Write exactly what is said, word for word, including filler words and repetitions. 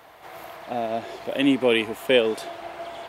Uh, but anybody who failed